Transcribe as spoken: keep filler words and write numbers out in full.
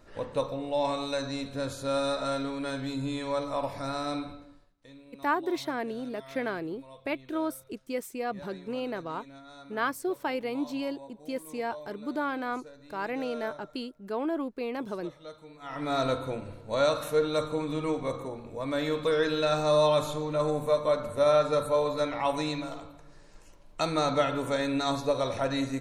واتقوا الله الذي تساءلون به والأرحام एतादृशानि लक्षणानि पेट्रोस् इत्यस्य भग्नेन वा नासोफैरिन्जियल् इत्यस्य अर्बुदानां कारणेन अपि गौणरूपेण भवन्ति। أعمالكم ويغفر لكم ذنوبكم ومن يطع الله ورسوله فقد فاز فوزا عظيما أما بعد فإن أصدق الحديث